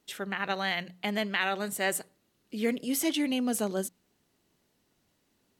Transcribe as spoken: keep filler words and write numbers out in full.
for Madeline. And then Madeline says, You're, you said your name was Elizabeth.